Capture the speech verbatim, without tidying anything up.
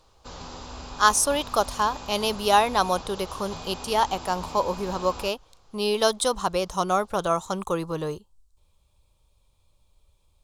আচৰিত কথা, এনে বিয়াৰ নামতো দেখোন এতিয়া একাংশ অভিভাৱকে নিৰ্লজ্জভাৱে ধনৰ প্ৰদৰ্শন কৰিবলৈ